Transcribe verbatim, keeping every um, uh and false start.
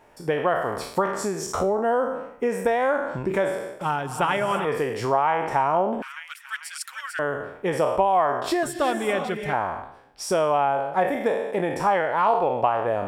they reference Fritz's Corner is there because uh, Zion is a dry town. But Fritz's Corner is a bar just on the edge of town. So uh, I think that an entire album by them